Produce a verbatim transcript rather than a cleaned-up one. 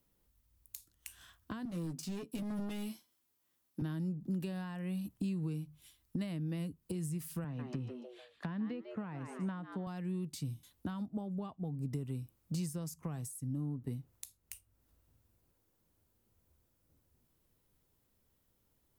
A na-eji emume na ngagharị iwe na-eme ezi Fraịde ka Ndị Kraịst na-atụgharị uche na mkpọgbu a kpọgidere Jizọs Kraịst n'obe.